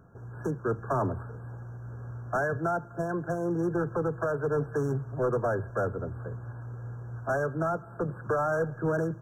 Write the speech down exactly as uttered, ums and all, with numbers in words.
secret promises. I have not campaigned either for the presidency or the vice presidency. I have not subscribed to any